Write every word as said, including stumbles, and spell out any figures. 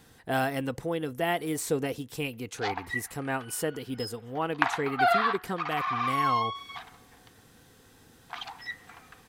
Uh, and the point of that is so that he can't get traded. He's come out and said that he doesn't want to be traded. If he were to come back now,